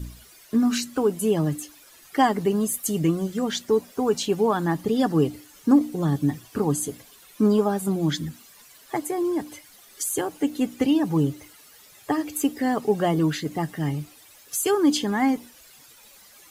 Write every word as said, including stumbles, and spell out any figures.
Но что делать? Как донести до нее, что то, чего она требует, ну ладно, просит, невозможно. Хотя нет, все-таки требует. Тактика у Галюши такая. Все начинает